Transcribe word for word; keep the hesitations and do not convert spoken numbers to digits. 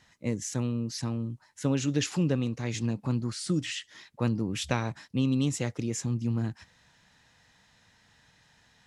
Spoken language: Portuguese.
são, são, são ajudas fundamentais na, quando surge, quando está na iminência a criação de uma